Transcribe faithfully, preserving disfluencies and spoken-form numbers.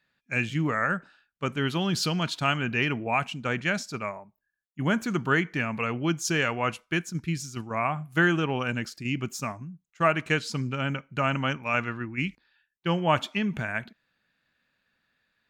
as you are, but there's only so much time in a day to watch and digest it all. You went through the breakdown, but I would say I watched bits and pieces of Raw, very little N X T, but some. Try to catch some Dyn- Dynamite live every week. Don't watch Impact.